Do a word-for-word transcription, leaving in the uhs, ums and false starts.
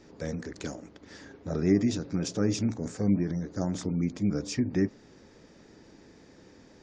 bank account. Now, Ladies Administration confirmed during a council meeting that should debt